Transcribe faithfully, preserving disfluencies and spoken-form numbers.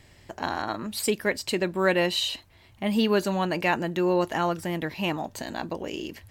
um, secrets to the British, and he was the one that got in the duel with Alexander Hamilton, I believe.